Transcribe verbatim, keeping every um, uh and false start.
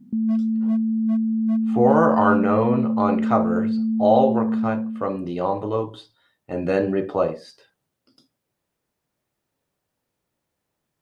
Four are known on covers; all were cut from the envelopes and then replaced.